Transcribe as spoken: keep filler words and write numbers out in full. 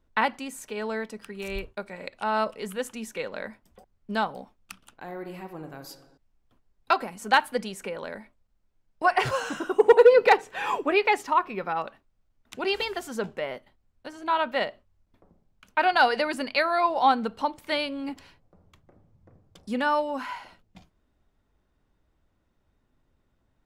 Add descaler to create... Okay, uh, is this descaler? No. I already have one of those. Okay, so that's the descaler. What? What are you guys... What are you guys talking about? What do you mean this is a bit? This is not a bit. I don't know, there was an arrow on the pump thing. You know...